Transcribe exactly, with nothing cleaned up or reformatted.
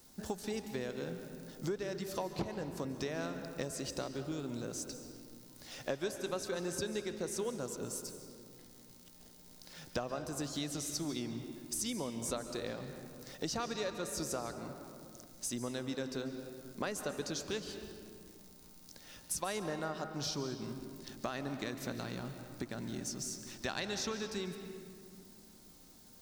Wenn er ein Prophet wäre, würde er die Frau kennen, von der er sich da berühren lässt. Er wüsste, was für eine sündige Person das ist. Da wandte sich Jesus zu ihm. Simon, sagte er, ich habe dir etwas zu sagen. Simon erwiderte, Meister, bitte sprich. Zwei Männer hatten Schulden bei einem Geldverleiher, begann Jesus. Der eine schuldete ihm